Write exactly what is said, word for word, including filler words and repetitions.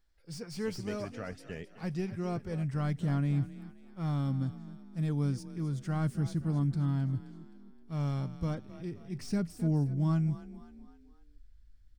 Seriously, though, make it a dry state. I did grow up in a dry county, um, and it was it was dry for a super long time. Uh, but it, except for one